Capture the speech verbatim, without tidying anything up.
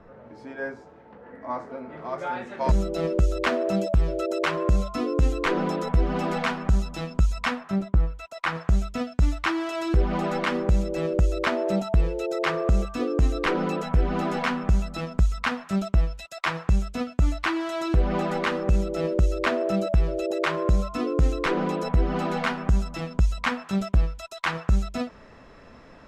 You see this? Austin, Austin